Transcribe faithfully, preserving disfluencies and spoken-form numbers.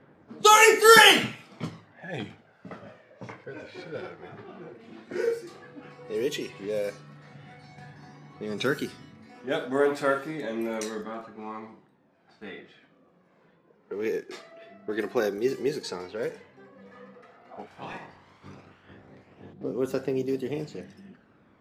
thirty-three! Hey. Scared the shit out of me. Hey, Richie. Yeah. You're in Turkey. Yep, we're in Turkey, and uh, we're about to go on stage. Are we, we're going to play music, music songs, right? Hopefully. What's that thing you do with your hands here?